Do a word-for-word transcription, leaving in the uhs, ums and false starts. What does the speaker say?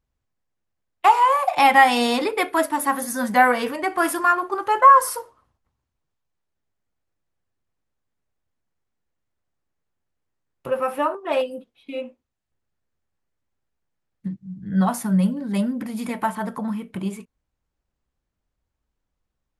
Era ele, depois passava as visões da Raven, depois o maluco no pedaço. Provavelmente. Nossa, eu nem lembro de ter passado como reprise.